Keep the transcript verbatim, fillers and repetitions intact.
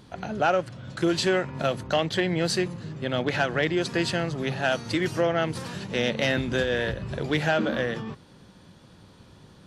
A lot of culture of country music. You know, we have radio stations, we have T V programs, uh, and uh, we have uh,